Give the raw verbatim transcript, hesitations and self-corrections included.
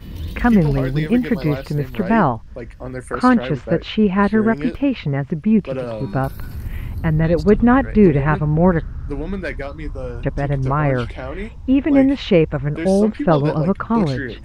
Cunningly we introduced to Mister Right, Bell, like conscious that she had her reputation it. as a beauty but, um, to keep up, and that it would not do to have a mortar the woman that got me the and admire, County, even like, in the shape of an old fellow that, like, of a college.